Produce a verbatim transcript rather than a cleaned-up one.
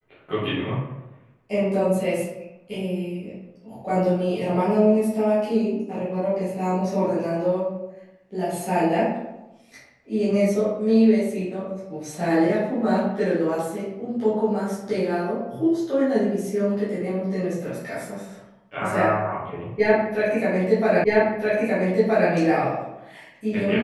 Continúa. Entonces, eh, cuando mi hermana aún estaba aquí, recuerdo que estábamos ordenando la sala y en eso mi vecino pues, sale a fumar, pero lo hace un poco más pegado, justo en la división que tenemos de nuestras casas. O sea, Ah, ok. ya prácticamente para, ya prácticamente para mi lado. Y yo me Entiendo.